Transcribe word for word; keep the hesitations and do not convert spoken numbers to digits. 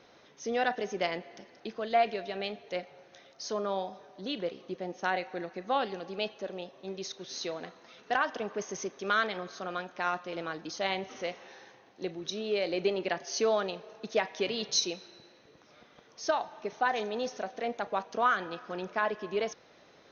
Signora Presidente, i colleghi ovviamente sono liberi di pensare quello che vogliono, di mettermi in discussione. Peraltro in queste settimane non sono mancate le maldicenze, le bugie, le denigrazioni, i chiacchiericci. So che fare il ministro a trentaquattro anni con incarichi di responsabilità